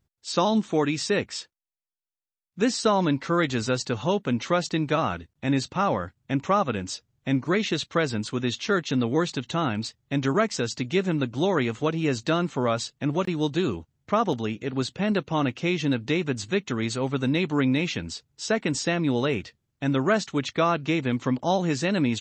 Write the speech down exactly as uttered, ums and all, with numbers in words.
Psalm forty-six. This psalm encourages us to hope and trust in God, and His power, and providence, and gracious presence with His church in the worst of times, and directs us to give Him the glory of what He has done for us and what He will do. Probably it was penned upon occasion of David's victories over the neighboring nations, Second Samuel eight, and the rest which God gave him from all his enemies.